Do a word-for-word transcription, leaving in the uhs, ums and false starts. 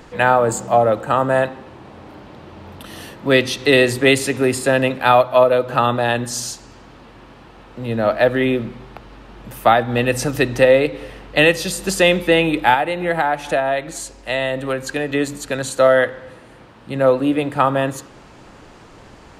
now is auto comment, which is basically sending out auto comments, you know, every five minutes of the day. And it's just the same thing. You add in your hashtags, and what it's going to do is it's going to start, you know, leaving comments